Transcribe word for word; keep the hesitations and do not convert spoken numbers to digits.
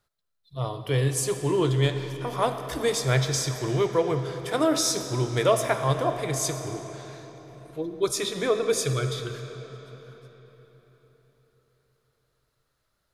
嗯，对，西葫芦这边他们好像特别喜欢吃西葫芦，我也不知道为什么，全都是西葫芦，每道菜好像都要配个西葫芦。我我其实没有那么喜欢吃。